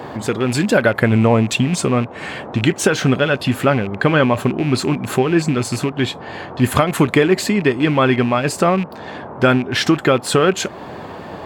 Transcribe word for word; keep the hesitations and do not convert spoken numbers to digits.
Da drin sind ja gar keine neuen Teams, sondern die gibt es ja schon relativ lange. Da kann man ja mal von oben bis unten vorlesen. Das ist wirklich die Frankfurt Galaxy, der ehemalige Meister, dann Stuttgart Surge,